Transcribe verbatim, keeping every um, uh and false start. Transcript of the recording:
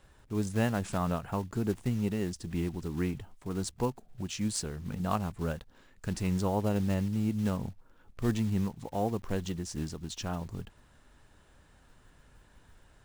It was then I found out how good a thing it is to be able to read, for this book, which you, sir, may not have read, contains all that a man need know, purging him of all the prejudices of his childhood.